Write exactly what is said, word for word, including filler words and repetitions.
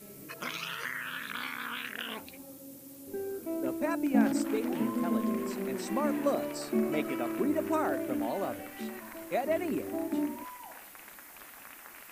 The Papillon's stately intelligence and smart looks make it a breed apart from all others, at any age.